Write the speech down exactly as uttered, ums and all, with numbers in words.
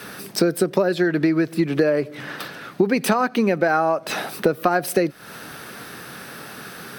So it's a pleasure to be with you today. We'll be talking about the five-stage